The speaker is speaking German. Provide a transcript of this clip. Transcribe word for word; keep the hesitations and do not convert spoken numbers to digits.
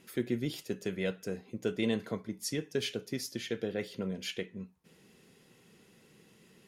für gewichtete Werte, hinter denen komplizierte statistische Berechnungen stecken.